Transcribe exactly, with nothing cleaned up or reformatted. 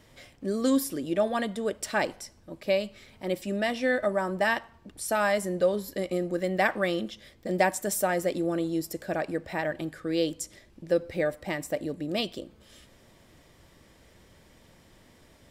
Loosely, you don't want to do it tight, okay? And if you measure around that size and those in within that range, then that's the size that you want to use to cut out your pattern and create the pair of pants that you'll be making.